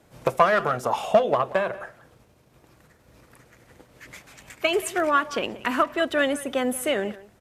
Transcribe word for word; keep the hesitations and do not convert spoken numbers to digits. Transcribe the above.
the fire burns a whole lot better. Thanks for watching. I hope you'll join us again soon.